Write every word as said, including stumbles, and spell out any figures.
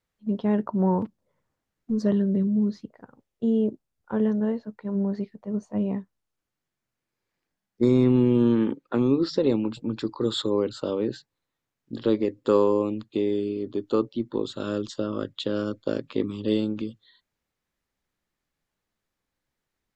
Tiene que haber como un salón de música. Y hablando de eso, ¿qué música te gustaría? Em, a mí me gustaría mucho, mucho crossover, ¿sabes? Reggaetón, que de todo tipo, salsa, bachata, que merengue.